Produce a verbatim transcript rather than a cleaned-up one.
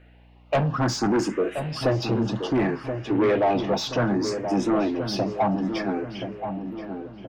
Empress Elizabeth sent him to Kiev to realize Rostrena's design of Saint Anne Church.